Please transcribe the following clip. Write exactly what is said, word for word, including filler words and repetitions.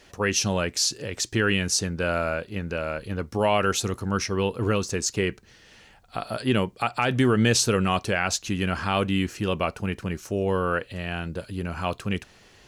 operational ex- experience in the in the in the broader sort of commercial real, real estate scape. Uh, you know, I, I'd be remiss sort of not to ask you, you know, how do you feel about twenty twenty-four and, you know, how twenty